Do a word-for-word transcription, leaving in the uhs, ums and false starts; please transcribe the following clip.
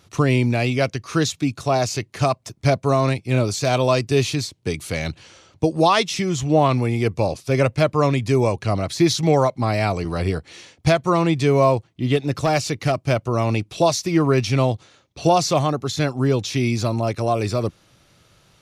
Supreme. Now, you got the crispy classic cupped pepperoni, you know, the satellite dishes. Big fan. But why choose one when you get both? They got a pepperoni duo coming up. See, this is more up my alley right here. Pepperoni duo, you're getting the classic cup pepperoni, plus the original, plus one hundred percent real cheese, unlike a lot of these other